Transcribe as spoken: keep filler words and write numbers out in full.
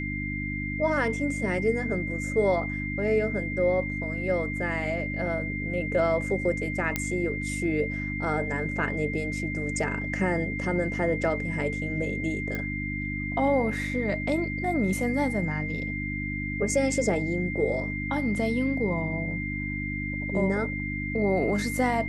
哇，听起来真的很不错。我也有很多朋友在呃那个复活节假期有去呃南法那边去度假，看他们拍的照片还挺美丽的。哦，是，哎，那你现在在哪里？我现在是在英国，啊，你在英国哦。哦，你呢？我我是在